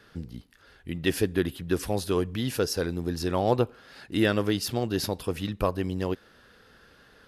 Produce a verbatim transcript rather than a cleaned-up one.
Une défaite de l'équipe de France de rugby face à la Nouvelle-Zélande et un envahissement des centres-villes par des minorités.